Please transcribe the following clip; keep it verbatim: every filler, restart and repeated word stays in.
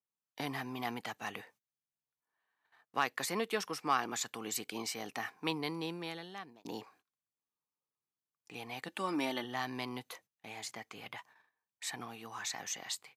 Enhän minä mitä päly. Vaikka se nyt joskus maailmassa tulisikin sieltä, minne niin mielellään meni. Lieneekö tuo mielellään mennyt? Eihän sitä tiedä, sanoi Juha säyseästi.